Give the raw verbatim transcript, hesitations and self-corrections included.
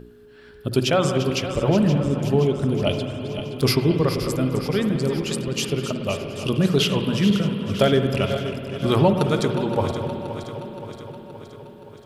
На той час з виборчих перегонів було двоє кандидатів. Тож у виборах президента України взяли участь двадцять чотири кандидати. Серед них лише одна жінка – Наталія Вітренко. Загалом кандидатів було багато.